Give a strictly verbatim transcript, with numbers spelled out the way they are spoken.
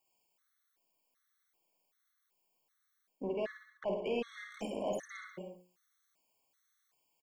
بجد. طب ايه الأسئلة؟